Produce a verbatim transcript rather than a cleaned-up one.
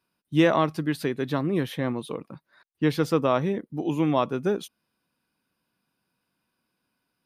Y artı bir sayıda canlı yaşayamaz orada. Yaşasa dahi bu uzun vadede